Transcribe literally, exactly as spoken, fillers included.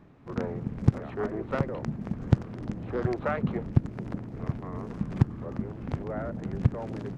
Great. I sure do thank you. Sure do thank you. Uh-huh. Well, you, you, are, you told me to